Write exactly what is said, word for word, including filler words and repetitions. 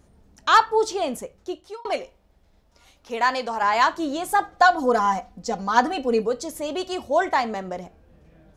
आप पूछिए इनसे कि क्यों मिले। खेड़ा ने दोहराया कि यह सब तब हो रहा है जब माधवीपुरी बुच्च सेबी की होल टाइम मेंबर है।